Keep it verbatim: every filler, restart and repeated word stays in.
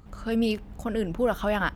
เคยมีคนอื่นพูดกับเขายังอะ